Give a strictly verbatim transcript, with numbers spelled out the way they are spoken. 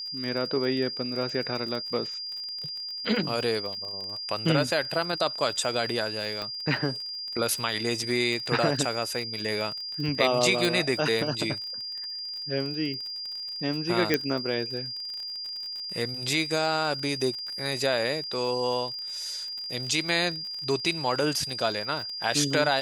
मेरा तो वही है, पंद्रह से अठारह लाख बस। अरे बाबा बाबा, पंद्रह से अठारह में तो आपको अच्छा गाड़ी आ जाएगा। प्लस माइलेज भी थोड़ा अच्छा खासा ही मिलेगा। बाबा एमजी क्यों नहीं बाबा। देखते, एमजी? एमजी, एमजी का हाँ, कितना प्राइस है? एमजी का अभी देखने जाए तो एमजी में दो तीन मॉडल्स निकाले ना। एस्टर हम्म।